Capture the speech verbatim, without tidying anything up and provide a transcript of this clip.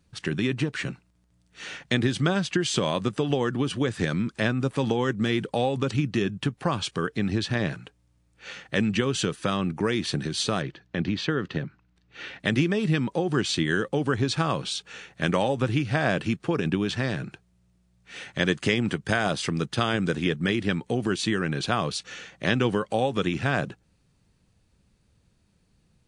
the Egyptian. And his master saw that the Lord was with him, and that the Lord made all that he did to prosper in his hand. And Joseph found grace in his sight, and he served him. And he made him overseer over his house, and all that he had he put into his hand. And it came to pass from the time that he had made him overseer in his house, and over all that he had,